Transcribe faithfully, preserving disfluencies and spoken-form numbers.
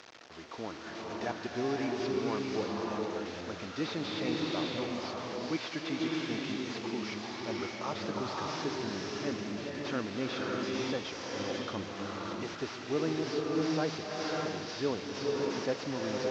every corner. Adaptability is more important than ever. When conditions change without notice, quick strategic thinking is crucial, and with obstacles consistently impending, determination is essential in overcoming them. It's this willingness, decisiveness, and resilience that sets Marines